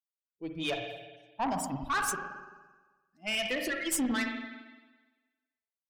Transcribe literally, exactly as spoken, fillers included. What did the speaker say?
would be uh, almost impossible. And there's a reason why.